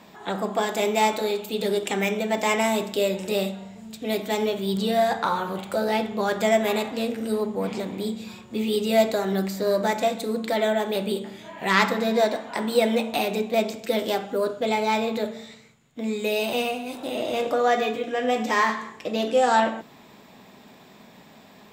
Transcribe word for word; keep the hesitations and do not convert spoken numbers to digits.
आपको पसंद आया तो इस वीडियो के कमेंट में बताना। इसके मिनट बाद में वीडियो और उसको गाइस बहुत ज़्यादा मेहनत नहीं क्योंकि वो बहुत लंबी भी वीडियो है। तो हम लोग सुबह से शूट करें और हमें अभी रात होते थे, तो अभी हमने एडिट वेडिट करके अपलोड पे लगा दे। तो ले को मैं जा के देखे और